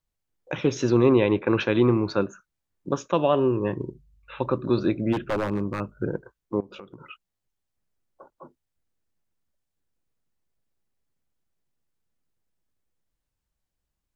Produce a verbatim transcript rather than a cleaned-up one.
آخر سيزونين يعني كانوا شايلين المسلسل، بس طبعا يعني فقد جزء كبير طبعا من بعد موت راجنر.